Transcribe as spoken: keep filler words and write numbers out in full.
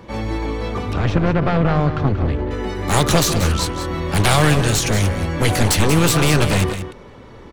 Passionate about our company, our customers, and our industry, we continuously innovate